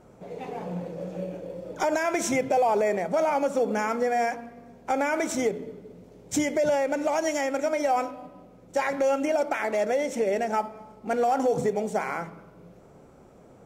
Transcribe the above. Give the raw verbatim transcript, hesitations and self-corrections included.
เอาน้ำไปฉีดตลอดเลยเนี่ยเพราะเราเอามาสูบน้ำใช่ไหมฮะเอาน้ำไปฉีดฉีดไปเลยมันร้อนยังไงมันก็ไม่ร้อนจากเดิมที่เราตากแดดไว้เฉยๆนะครับมันร้อนหกสิบองศา